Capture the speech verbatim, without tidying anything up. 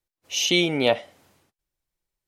Síine